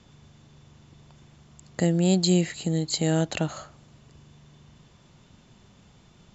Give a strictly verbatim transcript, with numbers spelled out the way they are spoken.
комедии в кинотеатрах